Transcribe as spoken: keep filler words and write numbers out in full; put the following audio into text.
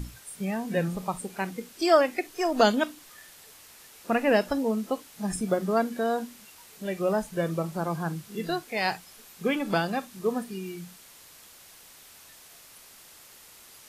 ya, dan sepasukan kecil yang kecil banget. Mereka datang untuk ngasih bantuan ke Legolas dan bangsa Rohan. Hmm. Itu kayak gue inget banget, gue masih